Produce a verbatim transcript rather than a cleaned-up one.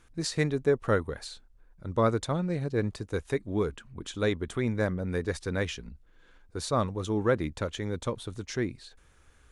This hindered their progress, and by the time they had entered the thick wood which lay between them and their destination, the sun was already touching the tops of the trees.